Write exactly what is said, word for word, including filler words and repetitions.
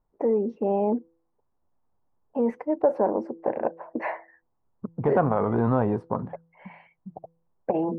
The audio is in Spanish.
Te dije, es que me pasó algo súper raro. ¿Qué tan raro? De uno a diez, ponle. Veinte.